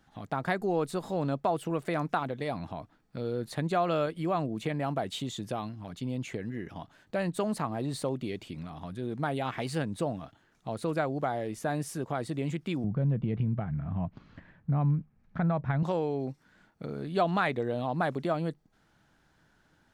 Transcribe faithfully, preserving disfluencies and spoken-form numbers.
好，打开过之后呢，爆出了非常大的量哈，呃，成交了一万五千两百七十张，好，今天全日哈，但是中场还是收跌停了哈，这个卖压还是很重啊，好，收在五百三十四块，是连续第五根的跌停板了哈。那我们看到盘后呃要卖的人啊，卖不掉，因为